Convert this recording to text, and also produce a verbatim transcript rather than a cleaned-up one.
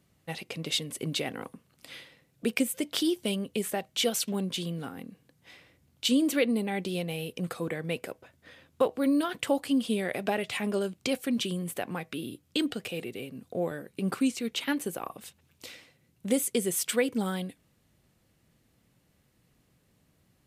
genetic conditions in general. Because the key thing is that just one gene line. Genes written in our D N A encode our makeup. But we're not talking here about a tangle of different genes that might be implicated in or increase your chances of. This is a straight line